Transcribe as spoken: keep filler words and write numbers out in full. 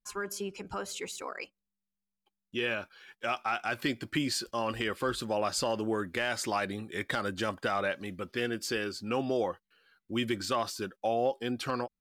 password so you can post your story. Yeah, I, I think the piece on here, first of all, I saw the word gaslighting. It kind of jumped out at me, but then it says no more. We've exhausted all internal